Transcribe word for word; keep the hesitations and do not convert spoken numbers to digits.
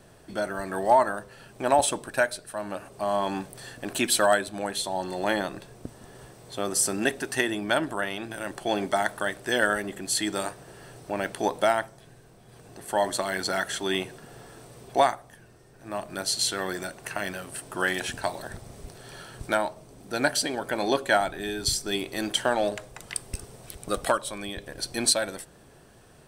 better underwater, and also protects it from it um, and keeps their eyes moist on the land. So this is a nictitating membrane that I'm pulling back right there, and you can see the when I pull it back, the frog's eye is actually black, not necessarily that kind of grayish color. Now the next thing we're going to look at is the internal, the parts on the inside of the